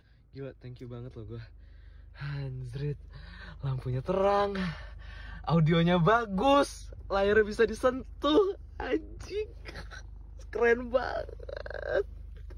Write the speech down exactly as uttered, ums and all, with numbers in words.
Gila, thank you banget loh gue. Anjrit, lampunya terang, audionya bagus, layarnya bisa disentuh, anjing, keren banget.